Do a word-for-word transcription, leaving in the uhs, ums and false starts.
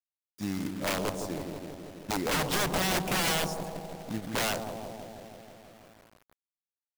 the, uh, let's see, the Outro Podcast. You've got